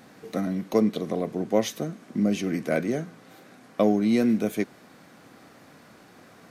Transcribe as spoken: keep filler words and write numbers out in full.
voten en contra de la proposta, majoritària, haurien de fer